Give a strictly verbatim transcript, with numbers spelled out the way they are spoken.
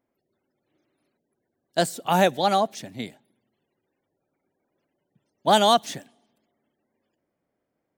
That's, I have one option here. One option.